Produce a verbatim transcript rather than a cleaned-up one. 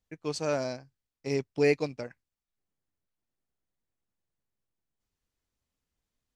¿Qué cosa eh, puede contar?